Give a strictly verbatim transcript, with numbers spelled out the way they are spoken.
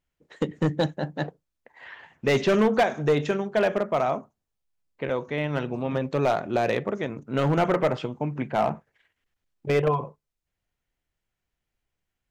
De hecho, nunca, de hecho, nunca la he preparado. Creo que en algún momento la, la haré porque no es una preparación complicada. Pero